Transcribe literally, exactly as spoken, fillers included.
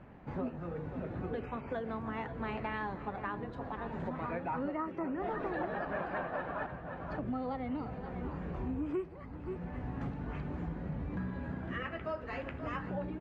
Được con plơ nó mai mai đào còn đào biết chụp bao chụp vào đây đào ừ đào từ nữa chụp mơ qua đấy nữa à cái con đấy đá